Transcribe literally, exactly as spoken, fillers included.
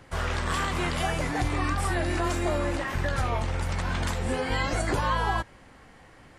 I get angry too. That girl.